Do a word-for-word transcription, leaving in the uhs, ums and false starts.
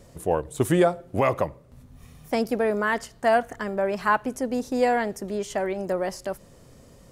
Forum. Sofia, welcome. Thank you very much, Tert. I'm very happy to be here and to be sharing the rest of